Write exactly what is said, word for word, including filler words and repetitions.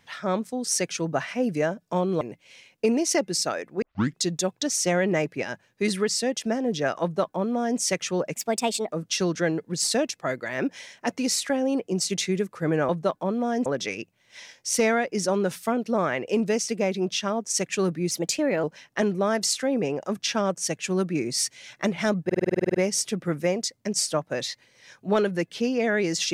harmful sexual behaviour online. In this episode, we speak to Doctor Sarah Napier, who's research manager of the Online Sexual Exploitation of Children Research Program at the Australian Institute of Criminology of the Online Technology. Sarah is on the front line investigating child sexual abuse material and live streaming of child sexual abuse and how best to prevent and stop it. One of the key areas she